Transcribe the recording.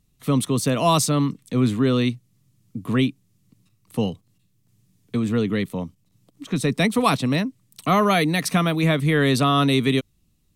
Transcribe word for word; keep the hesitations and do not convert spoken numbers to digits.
Film school said, awesome. It was really grateful. It was really grateful. I'm just going to say thanks for watching, man. All right, next comment we have here is on a video